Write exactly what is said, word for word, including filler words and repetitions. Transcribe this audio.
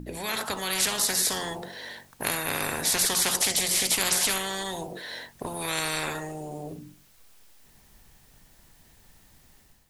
voir comment les gens se sont euh, se sont sortis d'une situation ou, ou euh,